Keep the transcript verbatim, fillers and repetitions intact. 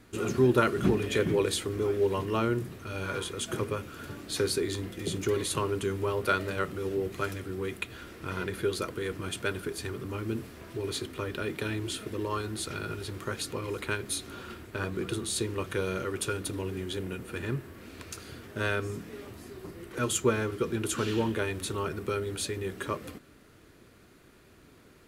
has ruled out recalling Jed Wallace from Millwall on loan uh, as, as cover. Says that he's, in, he's enjoying his time and doing well down there at Millwall, playing every week, uh, and he feels that will be of most benefit to him at the moment. Wallace has played eight games for the Lions uh, and is impressed by all accounts. Um, it doesn't seem like a, a return to Molineux is imminent for him. Um, elsewhere, we've got the under twenty-one game tonight in the Birmingham Senior Cup.